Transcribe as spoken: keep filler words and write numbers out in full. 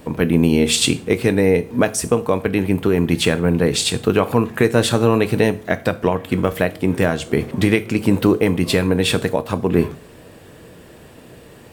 Company নিয়ে এসেছি। এখানে ম্যাক্সিমাম কোম্পানির কিন্তু এমডি চেয়ারম্যানরা এসছে। তো যখন ক্রেতা সাধারণ এখানে একটা প্লট কিংবা ফ্ল্যাট কিনতে আসবে, ডিরেক্টলি কিন্তু এমডি চেয়ারম্যানের সাথে কথা বলে